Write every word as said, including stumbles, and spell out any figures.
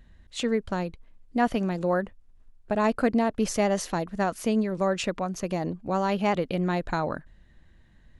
She replied, "Nothing, my lord. But I could not be satisfied without seeing your lordship once again, while I had it in my power."